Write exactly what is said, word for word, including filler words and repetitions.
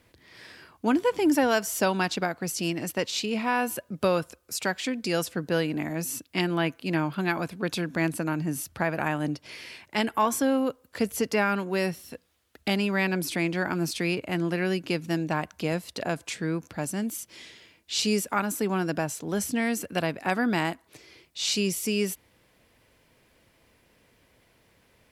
One of the things I love so much about Christine is that she has both structured deals for billionaires and like, you know, hung out with Richard Branson on his private island, and also could sit down with any random stranger on the street and literally give them that gift of true presence. She's honestly one of the best listeners that I've ever met. She sees